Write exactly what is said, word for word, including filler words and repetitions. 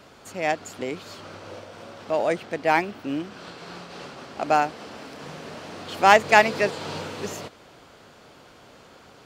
herzlich bei euch bedanken, aber ich weiß gar nicht, dass